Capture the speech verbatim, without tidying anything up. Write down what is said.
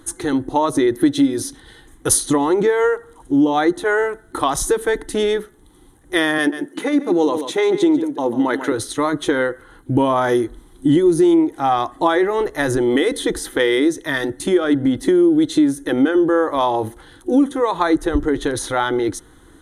composite, which is stronger, lighter, cost-effective, and capable of changing of microstructure by using uh, iron as a matrix phase and T I B two, which is a member of ultra-high temperature ceramics.